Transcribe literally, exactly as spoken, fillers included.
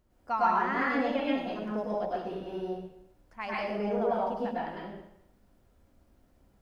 ก่อนหน้านี้ก็ยังเห็นทำตัวปกติดีใครจะรู้เราคิดแบบนั้น